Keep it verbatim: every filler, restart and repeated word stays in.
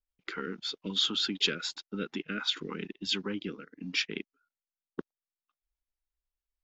curves also suggest that the asteroid is irregular in shape.